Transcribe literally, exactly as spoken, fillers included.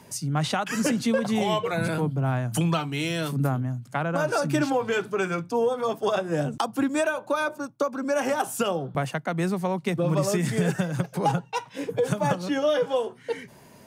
Sim, mas chato no sentido de, Cobra, de né? cobrar. É. Fundamento. Fundamento. O cara era mas naquele momento, por exemplo, tu ouve uma porra dessa. A primeira, qual é a tua primeira reação? Baixar a cabeça e vou falar o quê? Vai Muricy? Ele patiou, irmão.